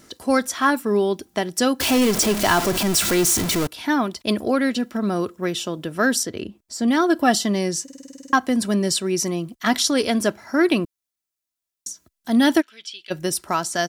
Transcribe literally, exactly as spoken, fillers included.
Courts have ruled that it's okay to take the applicant's race into account in order to promote racial diversity. So now the question is, what happens when this reasoning actually ends up hurting? Another critique of this process